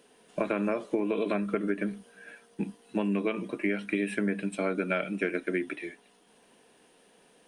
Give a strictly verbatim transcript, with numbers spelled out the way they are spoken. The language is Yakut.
Отонноҕо куулу ылан көрбүтүм, муннугун кутуйах киһи сүмиэтин саҕа гына дьөлө кэбийбит эбит